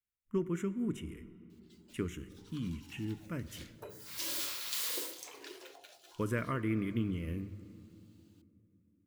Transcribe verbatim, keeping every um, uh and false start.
若不是误解，就是一知半解。我在二零零零年